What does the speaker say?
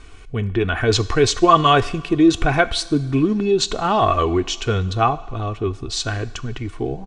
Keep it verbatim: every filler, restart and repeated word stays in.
When dinner has oppressed one, I think it is perhaps the gloomiest hour which turns up out of the sad twenty-four.